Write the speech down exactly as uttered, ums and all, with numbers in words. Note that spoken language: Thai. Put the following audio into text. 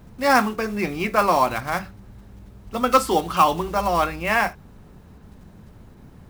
เนี่ยมึงเป็นอย่างนี้ตลอดอะฮะแล้วมันก็สวมเข่ามึงตลอดอย่างเงี้ย